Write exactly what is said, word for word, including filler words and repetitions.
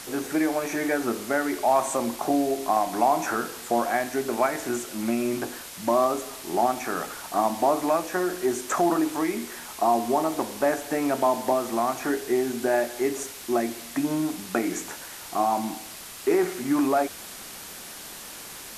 In this video, I want to show you guys a very awesome, cool um, launcher for Android devices named Buzz Launcher. Um, Buzz Launcher is totally free. Uh, one of the best thing about Buzz Launcher is that it's like theme based. Um, if you like